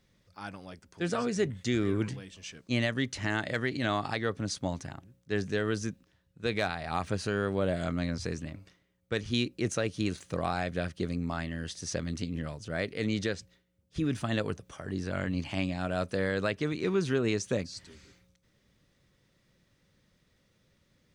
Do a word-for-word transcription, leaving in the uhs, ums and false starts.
I don't like the police. There's always a dude relationship in every town. Every you know, I grew up in a small town. There's there was a, the guy, officer, or whatever. I'm not going to say his name, but he. It's like he thrived off giving minors to seventeen year olds, right? And he just he would find out where the parties are, and he'd hang out out there. Like it, it was really his thing. Stupid.